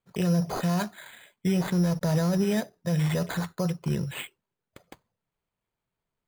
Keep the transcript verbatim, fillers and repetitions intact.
i l'atzar i és una paròdia dels jocs esportius.